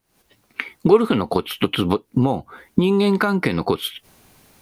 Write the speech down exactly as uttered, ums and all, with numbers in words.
ゴルフのコツとツボも人間関係のコツ